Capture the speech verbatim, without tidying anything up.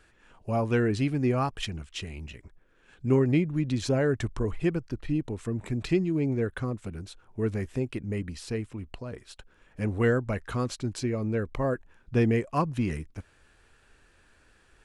while there is even the option of changing. Nor need we desire to prohibit the people from continuing their confidence where they think it may be safely placed, and where, by constancy on their part, they may obviate the